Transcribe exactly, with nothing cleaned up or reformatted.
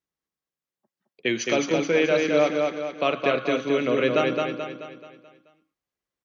Euskal Konfederazioak parte hartu zuen horretan?